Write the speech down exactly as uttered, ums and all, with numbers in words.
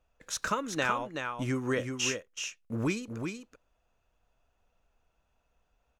Come now, Come now, you rich. You rich. Weep, weep.